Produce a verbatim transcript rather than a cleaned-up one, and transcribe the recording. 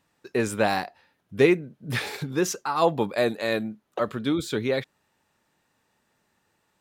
is that they this album and and our producer, he actually